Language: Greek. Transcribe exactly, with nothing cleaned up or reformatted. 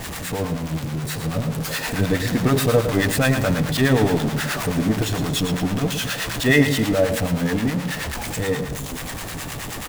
Εν τω την πρώτη φορά που ήρθα ήταν και ο, ο Δημήτρης Αποτσόπουλος και η Χιλά Ιθαμέλη. Ε,